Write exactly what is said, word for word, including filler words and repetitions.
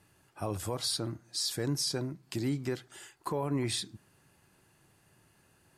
Halvorsen, Svendsen, Krieger, Cornelius